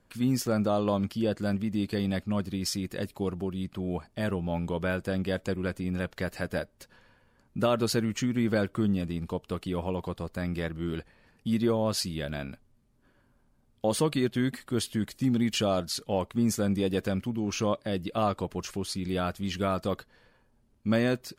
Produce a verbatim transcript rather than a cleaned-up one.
Queensland állam Queensland vidékeinek nagy részét egykor borító Eromanga beltenger területén repkedhetett. Dárdaszerű csűrével könnyedén kapta ki a halakat a tengerből, írja a C N N. A szakértők, köztük Tim Richards, a Queenslandi Egyetem tudósa egy állkapocs fosszíliát vizsgáltak, melyet